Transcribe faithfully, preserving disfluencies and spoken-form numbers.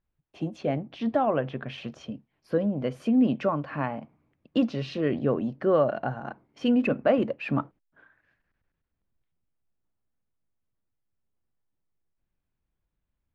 提前知道了这个事情，所以你的心理状态一直是有一个呃心理准备的，是吗？